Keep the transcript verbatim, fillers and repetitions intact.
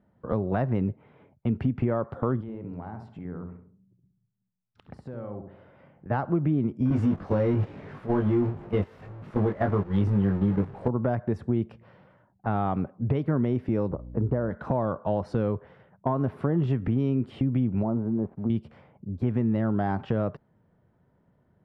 or eleven in P P R per game last year. So that would be an easy play for you if, for whatever reason, you're new to quarterback this week. Um, Baker Mayfield and Derek Carr also on the fringe of being Q B ones in this week, given their matchup.